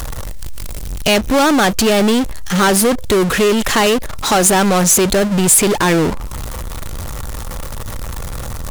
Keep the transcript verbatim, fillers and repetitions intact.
এপোৱা মাটি আনি হাজোত তুঘ্ৰীল খাই সজা মছজিদত দিছিল আৰু